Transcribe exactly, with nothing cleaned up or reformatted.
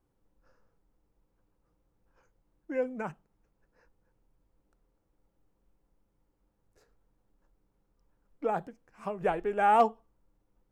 เรื่องนั้นกลายเป็นข่าวใหญ่ไปแล้ว